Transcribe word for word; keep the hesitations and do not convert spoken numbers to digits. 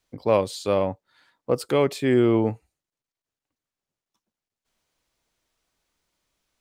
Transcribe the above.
close. So let's go to